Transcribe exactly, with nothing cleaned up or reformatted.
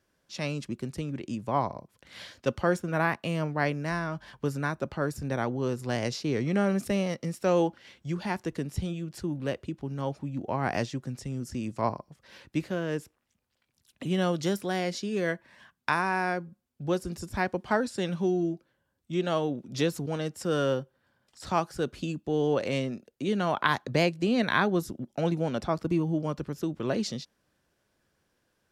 change. We continue to evolve. The person that I am right now was not the person that I was last year. You know what I'm saying? And so you have to continue to let people know who you are as you continue to evolve. Because, you know, just last year, I wasn't the type of person who, you know, just wanted to talk to people. And, you know, I back then I was only wanting to talk to people who want to pursue relationships.